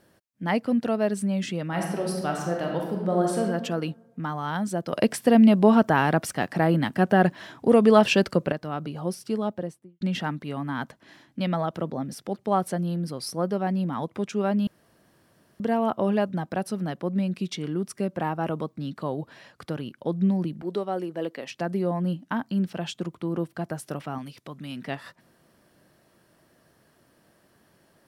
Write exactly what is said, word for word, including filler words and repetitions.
Najkontroverznejšie majstrovstvá sveta vo futbale sa začali. Malá, za to extrémne bohatá arabská krajina Katar urobila všetko preto, aby hostila prestížny šampionát. Nemala problém s podplácaním, so sledovaním a odpočúvaním. Brala ohľad na pracovné podmienky či ľudské práva robotníkov, ktorí od nuly budovali veľké štadióny a infraštruktúru v katastrofálnych podmienkach.